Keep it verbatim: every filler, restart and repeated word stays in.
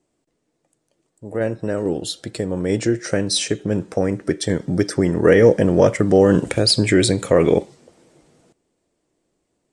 Grand-Narrows became a major transshipment point between rail and waterborne passengers and cargo.